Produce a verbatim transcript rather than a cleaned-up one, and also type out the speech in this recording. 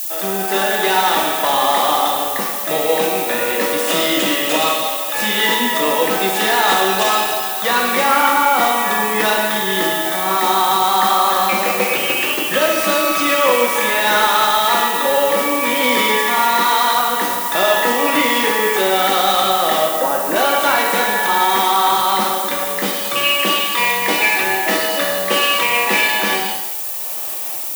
住着阳光，梦寐的希望，心中的向往，样样如愿以偿。人生就像梦一场，何不留着欢乐在身旁？